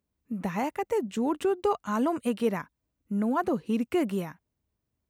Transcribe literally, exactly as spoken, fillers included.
ᱫᱟᱭᱟ ᱠᱟᱛᱮ ᱡᱳᱨ ᱡᱳᱨ ᱫᱚ ᱟᱞᱚᱢ ᱮᱜᱮᱨᱟ ᱾ ᱱᱚᱶᱟ ᱫᱚ ᱦᱤᱨᱠᱟᱹ ᱜᱮᱭᱟ ᱾